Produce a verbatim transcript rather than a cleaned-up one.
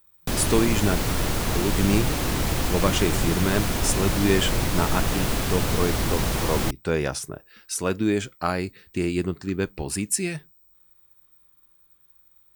Stojíš nad ľuďmi vo vašej firme, sleduješ, na akých to projektoch robí, to je jasné. Sleduješ aj tie jednotlivé pozície?